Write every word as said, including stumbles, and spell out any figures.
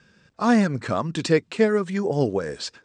I am come to take care of you always,